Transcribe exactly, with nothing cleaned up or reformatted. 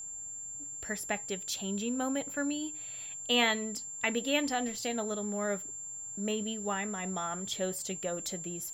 perspective changing moment for me. And I began to understand a little more of maybe why my mom chose to go to these